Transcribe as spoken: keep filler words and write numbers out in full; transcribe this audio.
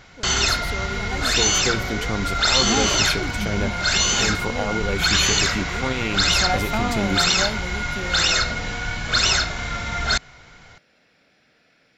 So both in terms of our relationship with China and for our relationship with Ukraine as it continues.